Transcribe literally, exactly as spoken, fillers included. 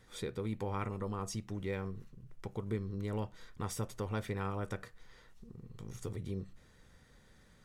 světový pohár na domácí půdě. Pokud by mělo nastat tohle finále, tak to vidím